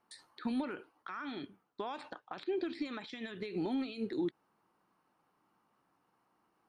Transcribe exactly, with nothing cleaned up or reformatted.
төмөр, ган, болт олон төрлийн машинуудыг мөн энд